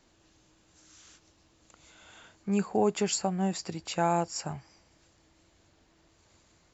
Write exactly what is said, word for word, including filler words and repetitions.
не хочешь со мной встречаться